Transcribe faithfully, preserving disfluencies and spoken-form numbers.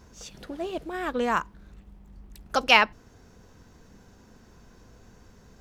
เชี่ยทุเรศมากเลยอะกับแก๊บ